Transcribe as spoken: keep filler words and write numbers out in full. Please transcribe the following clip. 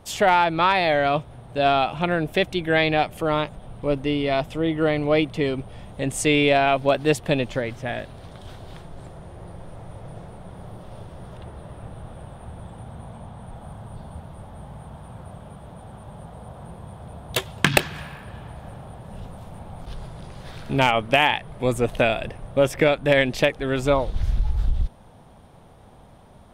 Let's try my arrow, the one hundred fifty grain up front with the uh, three grain weight tube, and see uh, what this penetrates at. Now that was a thud. Let's go up there and check the results.